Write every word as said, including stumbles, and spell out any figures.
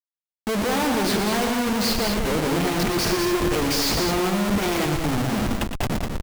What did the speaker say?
The dog was widely respected and has received a strong fan following.